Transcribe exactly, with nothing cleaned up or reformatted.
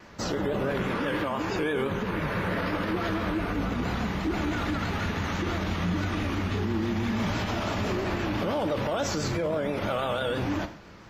是别的那什么徐渭如。Oh, the bus is going. Uh,